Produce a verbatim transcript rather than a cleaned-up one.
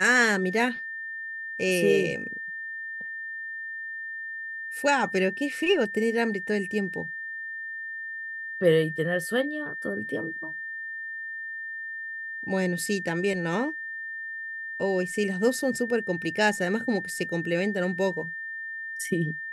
Ah, mirá. Sí, Eh, fue, ah, pero qué feo tener hambre todo el tiempo. pero ¿y tener sueño todo el tiempo? Bueno, sí, también, ¿no? Uy, sí, las dos son súper complicadas, además como que se complementan un poco. Sí.